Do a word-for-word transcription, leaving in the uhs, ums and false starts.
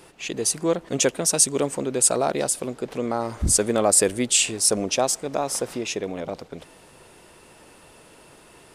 și, desigur, încercăm să asigurăm fondul de salarii astfel încât lumea să vină la servici, să muncească, dar să fie și remunerată pentru